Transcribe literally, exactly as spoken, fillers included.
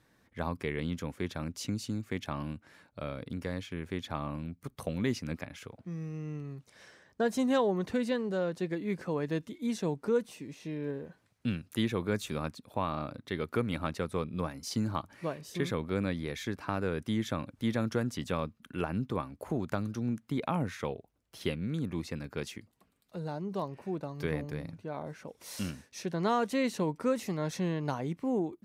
然后给人一种非常清新非常呃应该是非常不同类型的感受。嗯，那今天我们推荐的这个郁可唯的第一首歌曲是嗯，第一首歌曲的话，这个歌名哈叫做暖心哈。暖心这首歌呢也是他的第一张第一张专辑叫蓝短裤当中第二首甜蜜路线的歌曲。蓝短裤当中第二首。嗯，是的，那这首歌曲呢是哪一部